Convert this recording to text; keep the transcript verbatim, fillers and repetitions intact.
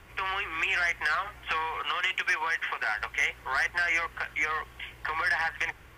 to me right now, so no need to be worried for that, okay? Right now your your computer has been